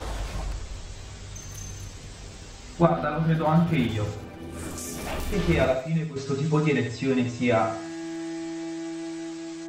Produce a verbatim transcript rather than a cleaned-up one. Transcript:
Guarda, lo credo anche io. E che alla fine questo tipo di elezione sia